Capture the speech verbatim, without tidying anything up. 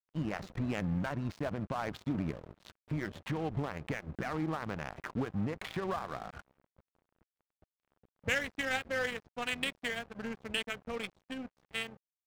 E S P N ninety-seven point five Studios. Here's Joel Blank and Barry Laminack with Nick Sharara. Barry's here at Barry It's Funny. Nick's here at the producer Nick. I'm Cody Stutes. And